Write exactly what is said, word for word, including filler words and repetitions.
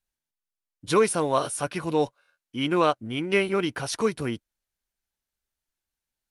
ジョイさんは先ほど、犬は人間より賢いと言って